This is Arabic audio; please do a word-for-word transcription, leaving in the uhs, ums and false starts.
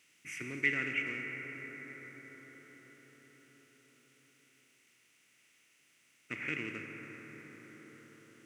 السمان بعيد عليك شوية. طب حلو ده.